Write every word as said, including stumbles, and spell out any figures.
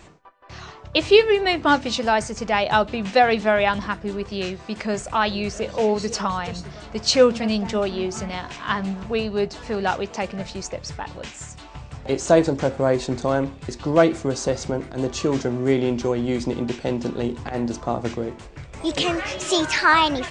If you remove my visualizer today, I'll be very, very unhappy with you because I use it all the time. The children enjoy using it and we would feel like we'd taken a few steps backwards. It saves on preparation time, it's great for assessment and the children really enjoy using it independently and as part of a group. You can see tiny